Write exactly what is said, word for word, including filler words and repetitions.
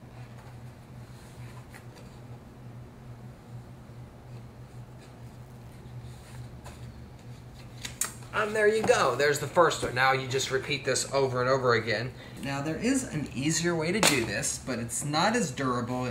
And there you go. There's the first one. Now you just repeat this over and over again. Now there is an easier way to do this, but it's not as durable.